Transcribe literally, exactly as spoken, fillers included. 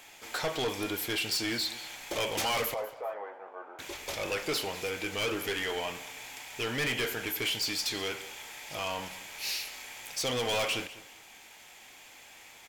a couple of the deficiencies of a modified sine wave inverter, uh, like this one that I did my other video on. There are many different deficiencies to it. Um, some of them will actually